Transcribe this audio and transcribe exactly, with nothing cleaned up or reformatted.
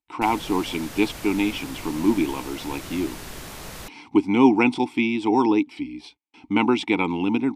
crowdsourcing disc donations from movie lovers like you. With no rental fees or late fees, members get unlimited